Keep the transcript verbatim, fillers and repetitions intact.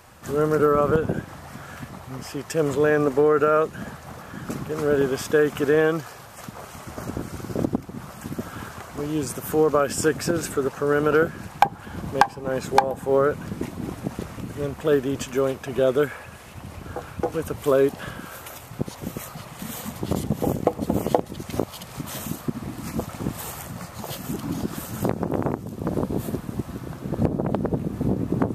perimeter of it. You can see Tim's laying the board out, getting ready to stake it in. We use the four by sixes for the perimeter. Makes a nice wall for it. And then plate each joint together with a plate.